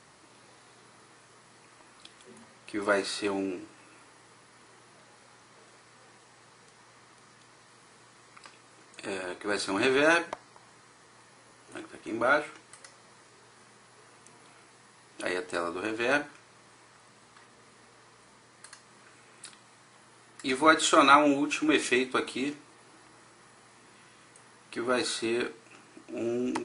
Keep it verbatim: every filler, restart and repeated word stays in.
que vai ser um é, que vai ser um reverb, né, que tá aqui embaixo. Aí a tela do reverb. E vou adicionar um último efeito aqui, que vai ser um